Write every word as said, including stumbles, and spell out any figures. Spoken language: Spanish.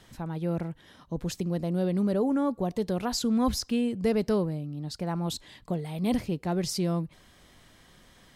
Fa mayor, opus cincuenta y nueve, número uno, Cuarteto Rasumowski de Beethoven. Y nos quedamos con la enérgica versión